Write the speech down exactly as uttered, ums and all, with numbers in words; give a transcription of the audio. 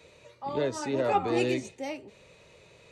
You guys see how big? Big his dick.